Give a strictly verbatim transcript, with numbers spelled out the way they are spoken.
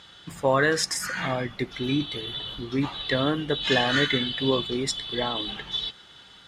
Forests are depleted, we turn the planet into a waste ground.